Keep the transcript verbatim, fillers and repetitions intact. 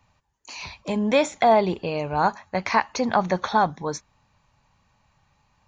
In this early era, the captain of the club was